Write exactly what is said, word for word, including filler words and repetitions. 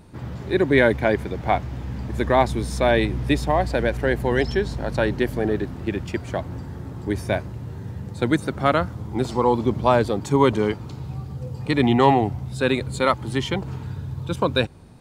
It'll be okay for the putt. If the grass was, say, this high, say about three or four inches, I'd say you definitely need to hit a chip shot with that. So with the putter, and this is what all the good players on tour do, get in your normal setting, set up position. Just want the